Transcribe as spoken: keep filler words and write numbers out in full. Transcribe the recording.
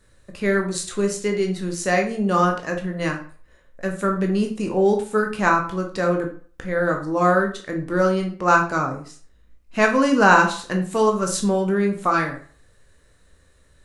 A carrot was twisted into a sagging knot at her neck, and from beneath the old fur cap looked out a pair of large and brilliant black eyes, heavily lashed and full of a smoldering fire.